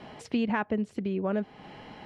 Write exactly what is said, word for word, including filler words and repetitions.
Speed happens to be one of